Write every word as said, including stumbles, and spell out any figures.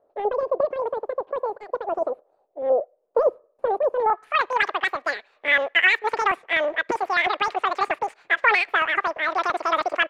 Um, but yes, it did find the courses at different locations. Um, today's sermon is really more sort of theological progressive there. Um, I'll ask Mister Cato's um, patience here. I'm going to break from sort of the traditional speech uh, format, so uh, hopefully uh, you'll get a chance to see Cato's speaking from.